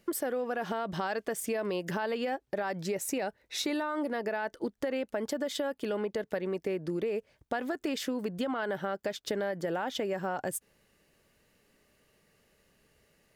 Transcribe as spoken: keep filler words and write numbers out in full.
सरोवरः भारतस्य मेघालय राज्यस्य शिलाङ्ग् नगरात् उत्तरे पञ्चदश किलोमीटर् परिमिते दूरे पर्वतेषु विद्यमानः कश्चन जलाशयः अस्ति।